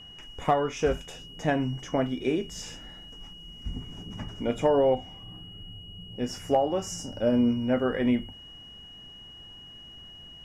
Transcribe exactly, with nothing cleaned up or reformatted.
PowerShift ten twenty-eight. Nautoro is flawless and never any